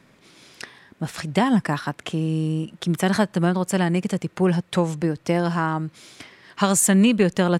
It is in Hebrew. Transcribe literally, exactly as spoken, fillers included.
מפחידה לקחת, כי, כי מצד אחד אתה באמת רוצה להעניק את הטיפול הטוב ביותר, הרסני ביותר